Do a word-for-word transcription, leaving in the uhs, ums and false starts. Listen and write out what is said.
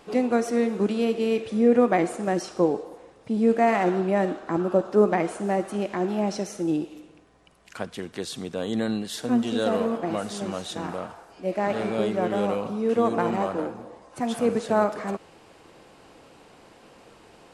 모든 것을 무리에게 비유로 말씀하시고 비유가 아니면 아무것도 말씀하지 아니하셨으니. 같이 읽겠습니다. 이는 선지자로, 선지자로 말씀하신 바 내가, 내가 입을 열어, 열어 비유로, 비유로 말하고 창세부터 강